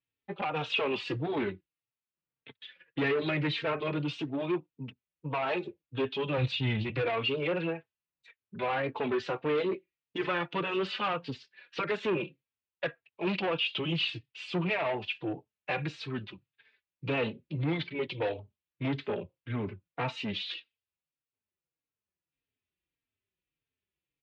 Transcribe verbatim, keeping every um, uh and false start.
O cara aciona o seguro, e aí uma investigadora do seguro vai ver tudo antes de liberar o dinheiro, né? Vai conversar com ele e vai apurando os fatos. Só que assim, é um plot twist surreal, tipo, é absurdo. Velho, muito, muito bom. Muito bom, juro. Assiste.